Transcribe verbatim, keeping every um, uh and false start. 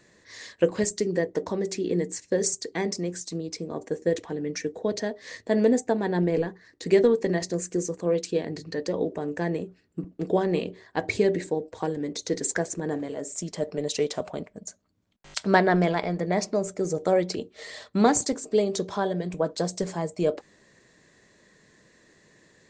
requesting that the committee in its first and next meeting of the third parliamentary quarter, that Minister Manamela, together with the National Skills Authority and Ndade Obangane Ngwane, appear before Parliament to discuss Manamela's seat administrator appointments. Manamela and the National Skills Authority must explain to Parliament what justifies the appointment